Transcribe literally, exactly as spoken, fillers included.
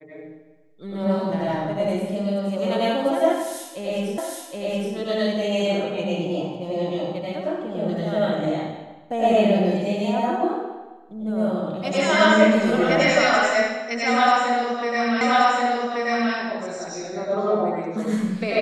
No, la verdad es que no es una cosa, es, es uno no tener energía, que uno conecta, que uno se baña, pero no tiene agua, no, Eso no va a ser, yo creo que ese va a ser, ese va a ser otro tema, ese va a ser otro tema de conversación en otro momento.